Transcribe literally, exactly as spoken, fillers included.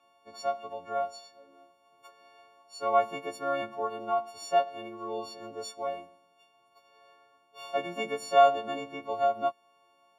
acceptable dress. So I think it's very important not to set any rules in this way. I do think it's sad that many people have not